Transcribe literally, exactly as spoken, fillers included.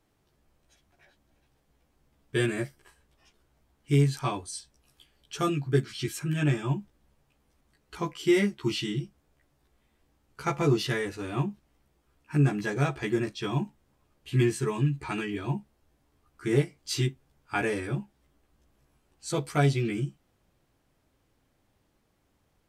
베넷, His House. 천구백육십삼 년에요. 터키의 도시 카파도시아에서요. 한 남자가 발견했죠. 비밀스러운 방을요. 그의 집 아래에요. Surprisingly.